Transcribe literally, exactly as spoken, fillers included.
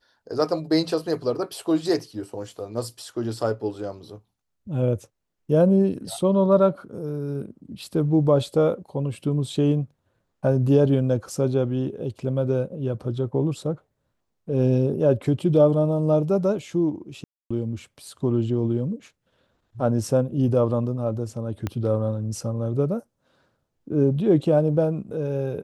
E zaten bu beyin çalışma yapıları da psikolojiyi etkiliyor sonuçta. Nasıl psikolojiye sahip olacağımızı. Evet. Yani son olarak e, işte bu başta konuştuğumuz şeyin hani diğer yönüne kısaca bir ekleme de yapacak olursak, e, yani kötü davrananlarda da şu şey oluyormuş, psikoloji oluyormuş. Hani sen iyi davrandığın halde sana kötü davranan insanlarda da e, diyor ki yani ben